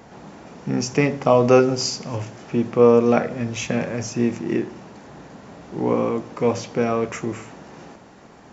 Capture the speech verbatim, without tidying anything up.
instead thousands of people liked and shared as if IT were gospel truth